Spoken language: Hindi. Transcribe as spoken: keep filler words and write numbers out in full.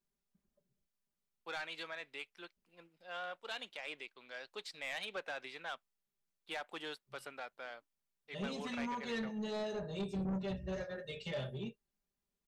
पुरानी जो मैंने देख लो, अ, पुरानी क्या ही देखूंगा, कुछ नया ही बता दीजिए ना आप, कि आपको जो पसंद आता है, एक बार नई वो ट्राई फिल्मों करके के देखता हूँ। अंदर नई फिल्मों के अंदर अगर देखें अभी,